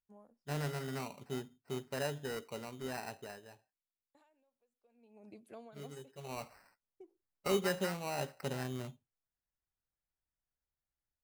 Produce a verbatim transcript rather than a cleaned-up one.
No, no, no, no, no. Si, si fueras de Colombia hacia allá. Ah, no, pues con ningún diploma, no Es sé. como, hey, yo soy Moaz Corrano.